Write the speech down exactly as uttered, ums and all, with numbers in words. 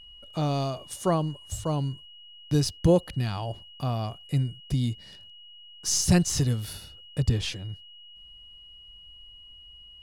uh, from from this book now uh, in the sensitive edition.